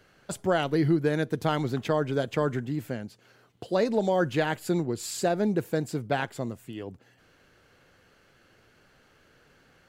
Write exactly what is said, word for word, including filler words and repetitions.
Bradley, who then at the time was in charge of that Charger defense, played Lamar Jackson with seven defensive backs on the field.